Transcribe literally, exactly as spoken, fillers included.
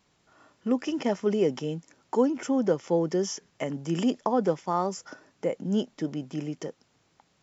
looking carefully again going through the folders and delete all the files that need to be deleted